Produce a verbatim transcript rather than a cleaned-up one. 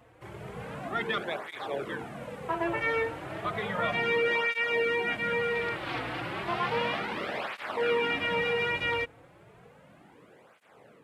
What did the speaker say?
Right down past me, soldier. Okay, you're up.